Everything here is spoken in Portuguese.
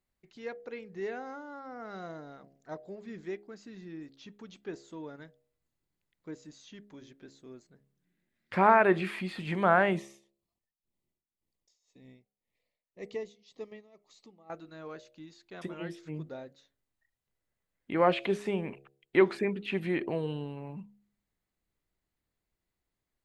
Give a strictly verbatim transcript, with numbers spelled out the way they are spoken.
Tem que aprender a, a conviver com esse tipo de pessoa, né? Com esses tipos de pessoas, né? Cara, é difícil demais. Sim. É que a gente também não é acostumado, né? Eu acho que isso que é a maior Sim, sim. dificuldade. Eu acho que assim, eu que sempre tive um,